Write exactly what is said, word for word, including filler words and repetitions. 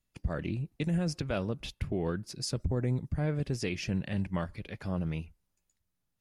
Party, it has developed towards supporting privatization and market economy.